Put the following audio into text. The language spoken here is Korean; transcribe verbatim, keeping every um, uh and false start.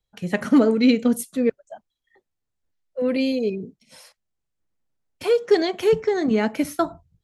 오케이, 잠깐만, 우리 더 집중해보자. 우리 케이크는 케이크는 예약했어?